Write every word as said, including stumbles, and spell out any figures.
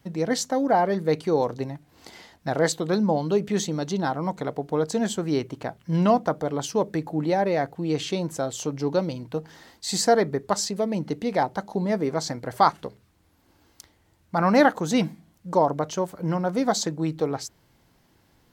di restaurare il vecchio ordine. Nel resto del mondo i più si immaginarono che la popolazione sovietica, nota per la sua peculiare acquiescenza al soggiogamento, si sarebbe passivamente piegata come aveva sempre fatto. Ma non era così. Gorbaciov non aveva seguito la